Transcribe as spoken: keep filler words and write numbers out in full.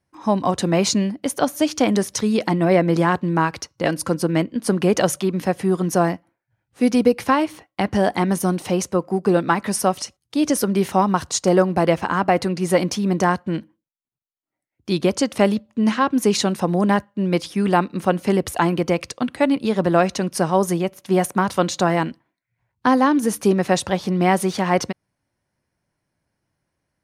Home Automation ist aus Sicht der Industrie ein neuer Milliardenmarkt, der uns Konsumenten zum Geldausgeben verführen soll. Für die Big Five, Apple, Amazon, Facebook, Google und Microsoft, geht es um die Vormachtstellung bei der Verarbeitung dieser intimen Daten. Die Gadget-Verliebten haben sich schon vor Monaten mit Hue-Lampen von Philips eingedeckt und können ihre Beleuchtung zu Hause jetzt via Smartphone steuern. Alarmsysteme versprechen mehr Sicherheit